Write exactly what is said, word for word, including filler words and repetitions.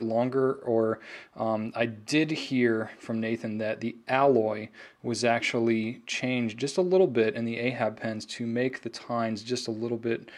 longer, or um, I did hear from Nathan that the alloy was actually changed just a little bit in the Ahab pens to make the tines just a little bit